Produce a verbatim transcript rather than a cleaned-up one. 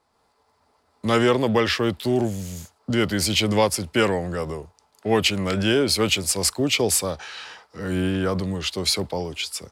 Наверное, большой тур в две тысячи двадцать первом году. Очень надеюсь, очень соскучился. И я думаю, что все получится.